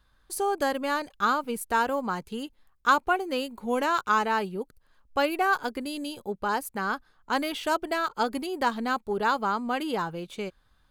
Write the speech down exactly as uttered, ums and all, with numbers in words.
દિવસો દરમિયાન આ વિસ્તારોમાંથી આપણને ઘોડાઆરાયુક્ત પૈડા અગ્નિની ઉપાસના અને શબના અગ્નિદાહના પુરાવા મળી આવે છે.